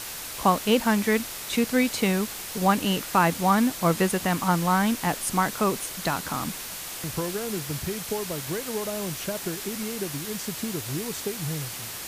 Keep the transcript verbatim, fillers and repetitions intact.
Call eight hundred, two three two, one eight five one or visit them online at smart coats dot com. The program has been paid for by Greater Rhode Island Chapter eighty-eight of the Institute of Real Estate Management.